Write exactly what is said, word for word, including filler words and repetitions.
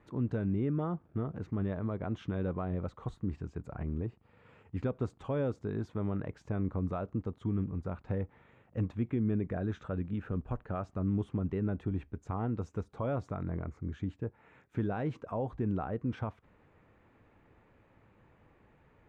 Als Unternehmer, ne, ist man ja immer ganz schnell dabei, hey, was kostet mich das jetzt eigentlich? Ich glaube, das teuerste ist, wenn man einen externen Consultant dazu nimmt und sagt, hey, entwickel mir eine geile Strategie für einen Podcast, dann muss man den natürlich bezahlen. Das ist das teuerste an der ganzen Geschichte. Vielleicht auch den Leidenschaft